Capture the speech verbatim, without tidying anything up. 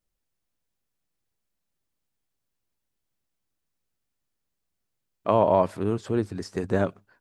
اه اه، فلوس سهولة الاستخدام.